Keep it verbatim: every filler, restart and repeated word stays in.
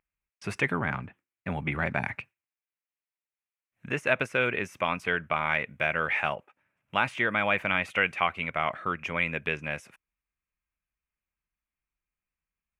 So stick around, and we'll be right back. This episode is sponsored by BetterHelp. Last year, my wife and I started talking about her joining the business